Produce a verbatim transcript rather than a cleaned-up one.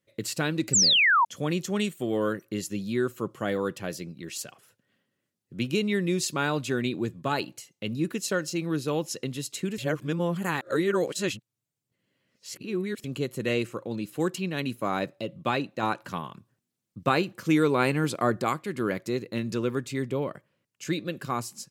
It's time to commit. twenty twenty-four is the year for prioritizing yourself. Begin your new smile journey with Byte, and you could start seeing results in just two to three months. See your kit today for only fourteen ninety-five at byte dot com. Byte clear liners are doctor-directed and delivered to your door. Treatment costs